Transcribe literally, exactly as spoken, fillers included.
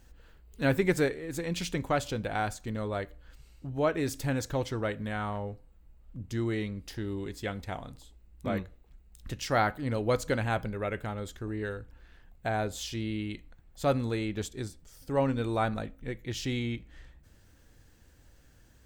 And I think it's a it's an interesting question to ask, you know, like, what is tennis culture right now doing to its young talents? Like, mm. to track, you know, what's going to happen to Raducanu's career as she suddenly just is thrown into the limelight. Is she